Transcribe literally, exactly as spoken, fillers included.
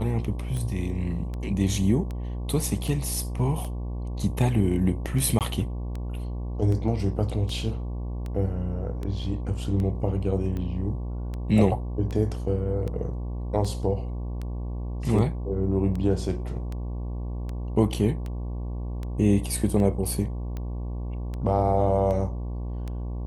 parler un peu plus des, des J O. Toi, c'est quel sport qui t'a le, le plus marqué? Honnêtement, je vais pas te mentir. euh, j'ai absolument pas regardé les J O. À Non. part peut-être euh, un sport. C'est Ouais. euh, le rugby à sept, tu vois. Ok. Et qu'est-ce que t'en as pensé? Bah,